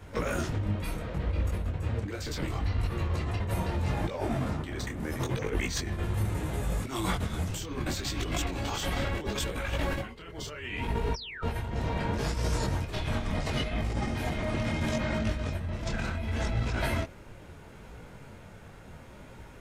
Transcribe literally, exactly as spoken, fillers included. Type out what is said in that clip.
Gracias, amigo. Tom, ¿quieres que un médico te revise? No, solo necesito unos puntos. Puedo esperar. Entremos ahí.